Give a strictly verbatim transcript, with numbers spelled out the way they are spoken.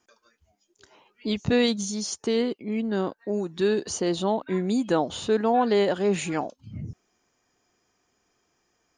Il peut exister une ou deux saisons humides selon les régions.